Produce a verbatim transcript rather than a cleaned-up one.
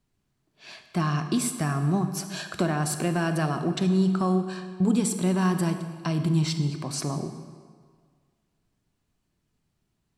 Tá istá moc, ktorá sprevádzala učeníkov, bude sprevádzať aj dnešných poslov.